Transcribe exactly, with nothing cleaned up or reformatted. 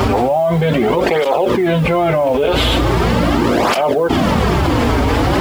A long video. Okay, I hope you enjoyed all this. I've worked